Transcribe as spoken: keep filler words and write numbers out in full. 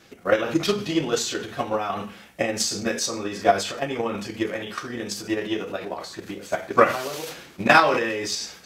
right? Like it took Dean Lister to come around and submit some of these guys for anyone to give any credence to the idea that leg locks could be effective right. at high level. Nowadays,